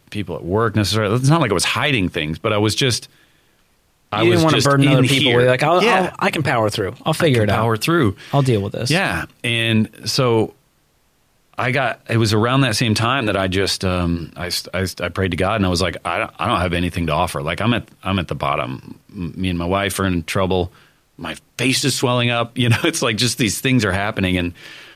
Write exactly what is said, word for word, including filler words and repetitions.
people at work necessarily. It's not like I was hiding things, but I was just, I you didn't was want to burden other people. You're like, I'll, yeah. I'll, I can power through. I'll figure it out. Power through. I'll deal with this. Yeah. And so I got, it was around that same time that I just, um, I, I, I prayed to God and I was like, I don't, I don't have anything to offer. Like I'm at, I'm at the bottom. Me and my wife are in trouble. My face is swelling up. You know, it's like just these things are happening. And